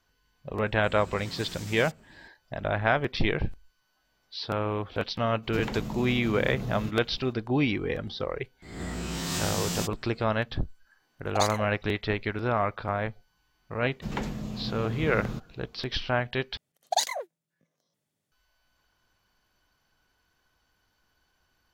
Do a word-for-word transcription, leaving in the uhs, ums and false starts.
Red Hat operating system here, and I have it here. So let's not do it the G U I way. Um, let's do the G U I way. I'm sorry. So double click on it. It'll automatically take you to the archive. Right. So here, let's extract it.